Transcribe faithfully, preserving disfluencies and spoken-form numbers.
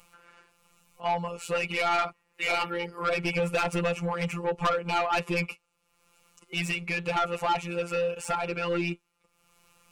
almost like, yeah, DeAndre, right, because that's a much more integral part now. I think, is it good to have the flashes as a side ability?